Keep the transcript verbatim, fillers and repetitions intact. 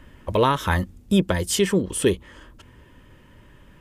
亚伯拉罕一百七十五岁，